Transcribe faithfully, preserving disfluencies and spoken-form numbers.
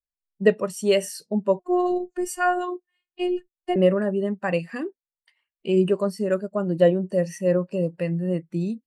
de por sí es un poco pesado el tener una vida en pareja. Eh, yo considero que cuando ya hay un tercero que depende de ti,